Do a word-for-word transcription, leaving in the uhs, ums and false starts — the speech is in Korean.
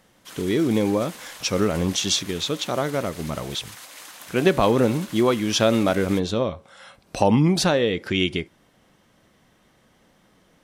그리스도의 은혜와 저를 아는 지식에서 자라가라고 말하고 있습니다. 그런데 바울은 이와 유사한 말을 하면서 범사에 그에게